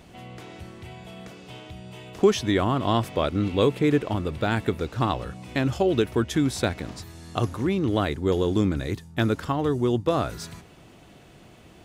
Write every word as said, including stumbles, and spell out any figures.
Push the on-off button located on the back of the collar and hold it for two seconds. A green light will illuminate and the collar will buzz.